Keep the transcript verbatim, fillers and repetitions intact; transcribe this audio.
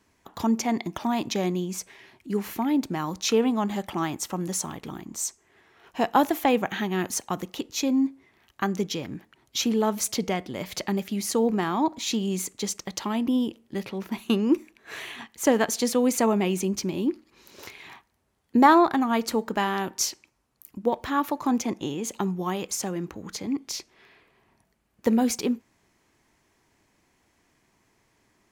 content and client journeys, you'll find Mel cheering on her clients from the sidelines. Her other favourite hangouts are the kitchen and the gym. She loves to deadlift, and if you saw Mel, she's just a tiny little thing. So that's just always so amazing to me. Mel and I talk about what powerful content is and why it's so important. The most important